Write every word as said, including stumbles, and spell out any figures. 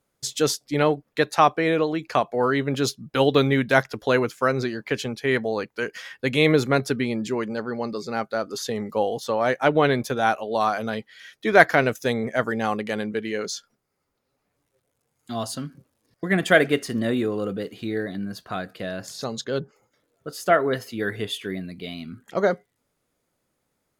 just, you know, get top eight at Elite Cup, or even just build a new deck to play with friends at your kitchen table. Like the, the game is meant to be enjoyed, and everyone doesn't have to have the same goal. So I, I went into that a lot, and I do that kind of thing every now and again in videos. Awesome. We're going to try to get to know you a little bit here in this podcast. Sounds good. Let's start with your history in the game. Okay.